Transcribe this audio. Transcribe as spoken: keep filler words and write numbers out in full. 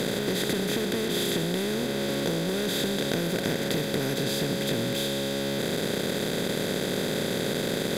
This contributes to new or worsened overactive bladder symptoms.